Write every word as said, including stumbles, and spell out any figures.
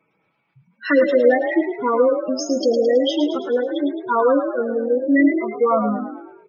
Hydroelectric power is the generation of electric power from the movement of water.